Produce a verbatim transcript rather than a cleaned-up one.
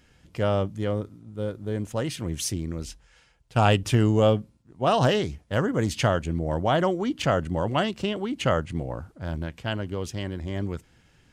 Uh, you know, the, the inflation we've seen was tied to, uh, well, hey, everybody's charging more. Why don't we charge more? Why can't we charge more? And it kind of goes hand in hand with